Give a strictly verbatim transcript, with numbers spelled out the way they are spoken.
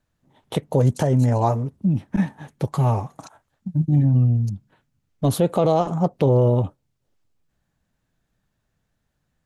結構痛い目を遭うとか、うん。まあ、それから、あと、